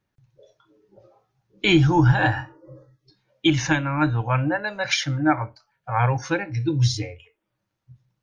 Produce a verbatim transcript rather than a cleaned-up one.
Ihuh-ah, ilfan-a ad uɣalen alamma kecmen-aɣ-d ɣer ufrag d uggzal.